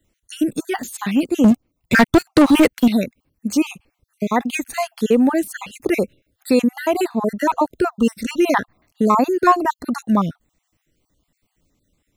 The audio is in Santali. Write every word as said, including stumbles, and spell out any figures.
ᱤᱧ ᱤᱧᱟᱹᱜ ᱥᱟᱸᱦᱮᱫ ᱤᱧ ᱟᱴᱚᱠ ᱫᱚᱦᱚᱭᱮᱫ ᱛᱟᱦᱮᱸ ᱡᱮ ᱵᱟᱨ ᱜᱮᱥᱟᱭ ᱜᱮ ᱢᱚᱬᱮ ᱥᱟᱹᱦᱤᱛ ᱨᱮ ᱪᱮᱱᱱᱟᱭ ᱨᱮ ᱦᱚᱭᱫᱟᱜ ᱚᱠᱛᱚ ᱵᱤᱡᱽᱞᱤ ᱨᱮᱭᱟᱜ ᱞᱟᱭᱤᱱ ᱵᱟᱝ ᱨᱟᱹᱯᱩᱫᱚᱜ ᱢᱟ ᱾